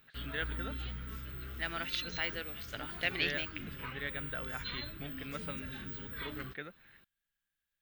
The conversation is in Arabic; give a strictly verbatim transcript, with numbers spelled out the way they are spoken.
اسكندريه قبل كده؟ لا ما روحتش بس عايزه اروح الصراحه. بتعمل ايه هناك؟ اسكندريه جامده قوي، هحكي لك. ممكن مثلا نظبط بروجرام كده